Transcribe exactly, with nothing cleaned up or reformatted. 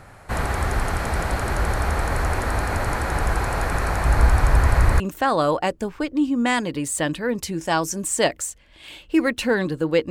Fellow at the Whitney Humanities Center in two thousand six. He returned to the Whitney